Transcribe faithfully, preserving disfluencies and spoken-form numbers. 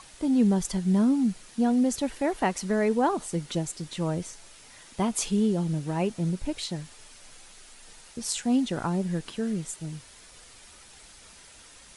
"Then you must have known young Mister Fairfax very well," suggested Joyce. "That's he on the right in the picture." The stranger eyed her curiously.